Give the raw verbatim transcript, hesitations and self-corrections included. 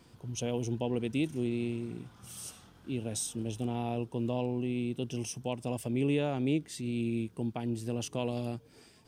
Com sabeu, és un poble petit, vull dir, i res, més donar el condol i tots el suport a la família, amics i companys de l'escola